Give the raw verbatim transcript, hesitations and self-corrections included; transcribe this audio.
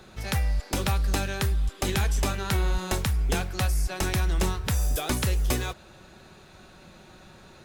Dudakların ilaç bana, yaklaşsana yanıma.